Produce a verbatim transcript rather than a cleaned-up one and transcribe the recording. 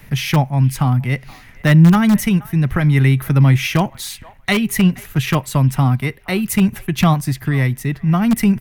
a shot on target. They're nineteenth in the Premier League for the most shots, eighteenth for shots on target, eighteenth for chances created, nineteenth